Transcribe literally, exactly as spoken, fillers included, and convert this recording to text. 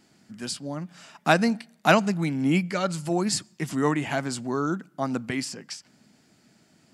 this one. I think I don't think we need God's voice if we already have his word on the basics.